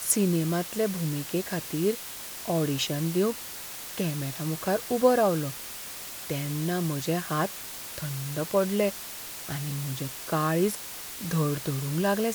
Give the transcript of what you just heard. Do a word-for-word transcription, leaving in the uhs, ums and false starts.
सिनेमांतले भुमिकेखातीर audition दिवंक कॅमेरामुखार उबो रावलों तेन्ना म्हजे हात थंड पडले आनी म्हजें काळीज धडधडूंक लागलें.